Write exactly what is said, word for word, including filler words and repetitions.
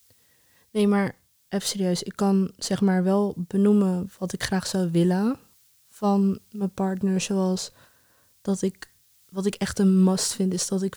Nee, maar even serieus. Ik kan zeg maar wel benoemen wat ik graag zou willen van mijn partner. Zoals dat ik, wat ik echt een must vind, is dat ik